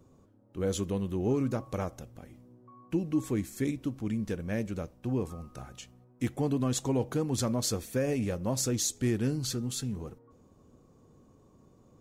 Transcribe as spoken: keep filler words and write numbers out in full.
Tu és o dono do ouro e da prata, Pai. Tudo foi feito por intermédio da Tua vontade. E quando nós colocamos a nossa fé e a nossa esperança no Senhor,